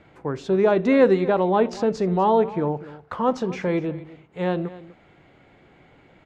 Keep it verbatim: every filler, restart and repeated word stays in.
force. So the idea that you got a light-sensing molecule concentrated in